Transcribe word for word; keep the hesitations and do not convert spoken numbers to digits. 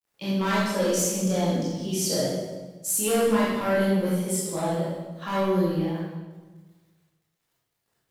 In my place condemned he stood, sealed my pardon with his blood. Hallelujah.